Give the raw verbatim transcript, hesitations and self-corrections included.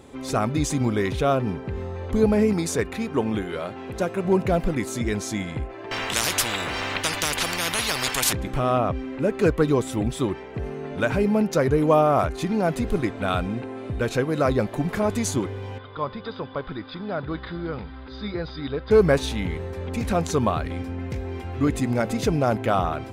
ทรี ดี Simulation เพื่อไม่ให้มีเศษครีบหลงเหลือจากกระบวนการผลิต ซี เอ็น ซี และให้ True ต่างๆทำงานได้อย่างมีประสิทธิภาพและเกิดประโยชน์สูงสุดและให้มั่นใจได้ว่าชิ้นงานที่ผลิตนั้นได้ใช้เวลาอย่างคุ้มค่าที่สุดก่อนที่จะส่งไปผลิตชิ้นงานด้วยเครื่อง ซี เอ็น ซี Letter Machine ที่ทันสมัยด้วยทีมงานที่ชำนาญการ